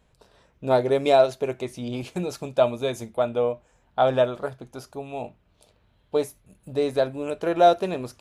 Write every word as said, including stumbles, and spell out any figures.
no agremiados, pero que sí nos juntamos de vez en cuando a hablar al respecto. Es como, pues desde algún otro lado tenemos